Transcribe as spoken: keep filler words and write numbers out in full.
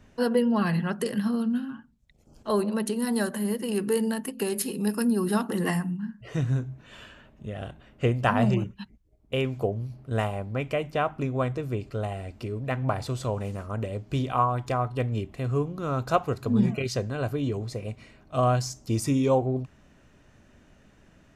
Ra bên ngoài thì nó tiện hơn á. Ừ, nhưng mà chính là nhờ thế thì bên ờ, thiết kế chị mới có nhiều job để làm. Dạ, hiện Đúng tại thì rồi. em cũng làm mấy cái job liên quan tới việc là, kiểu, đăng bài social này nọ để pê e cho doanh nghiệp theo hướng, ơ, corporate Ừ. communication, đó là ví dụ sẽ, ờ, chị xê e ô của